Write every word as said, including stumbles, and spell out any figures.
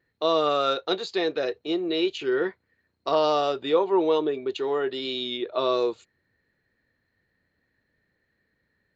uh, understand that in nature, uh, the overwhelming majority of